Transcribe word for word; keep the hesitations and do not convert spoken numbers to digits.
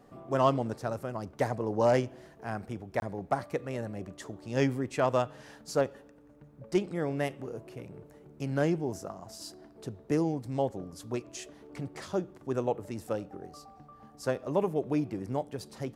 When I'm on the telephone, I gabble away and people gabble back at me and they may be talking over each other. So deep neural networking enables us to build models which can cope with a lot of these vagaries. So a lot of what we do is not just take